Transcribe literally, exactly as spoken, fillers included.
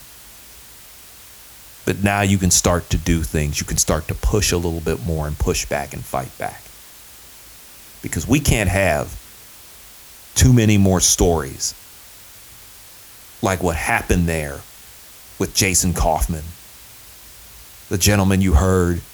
But now you can start to do things. You can start to push a little bit more and push back and fight back. Because we can't have too many more stories like what happened there with Jason Kaufman, the gentleman you heard